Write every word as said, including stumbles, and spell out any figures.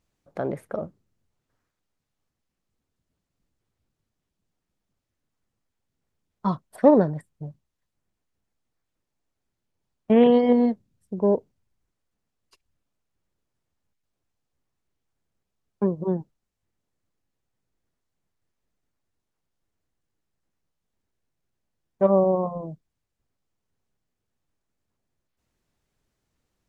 ったんですか？あ、そうなんですね。えー、すご。うんうん。ああ、